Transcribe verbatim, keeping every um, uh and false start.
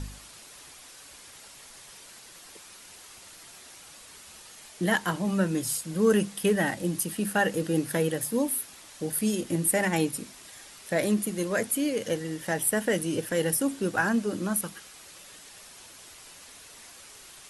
لا، هم مش دورك كده. انت في فرق بين فيلسوف وفي انسان عادي. فانت دلوقتي الفلسفة دي، الفيلسوف بيبقى عنده نسق.